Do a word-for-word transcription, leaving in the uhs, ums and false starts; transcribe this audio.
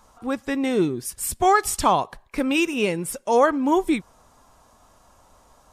with the news, sports talk, comedians, or movie